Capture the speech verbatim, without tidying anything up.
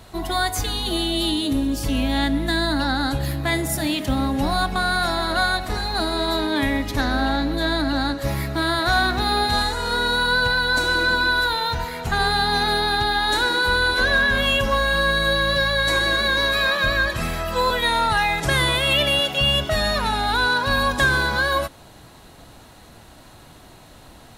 着琴弦啊，伴随着我把歌儿唱啊啊啊！爱我富饶而美丽的宝岛。